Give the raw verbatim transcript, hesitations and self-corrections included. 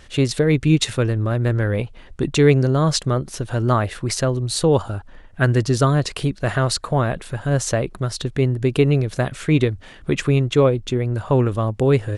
She is very beautiful in my memory, but during the last months of her life we seldom saw her, and the desire to keep the house quiet for her sake must have been the beginning of that freedom which we enjoyed during the whole of our boyhood.